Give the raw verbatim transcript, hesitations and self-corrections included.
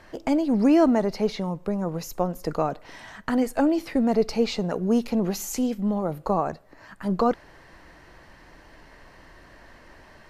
Any real meditation will bring a response to God. And it's only through meditation that we can receive more of God. And God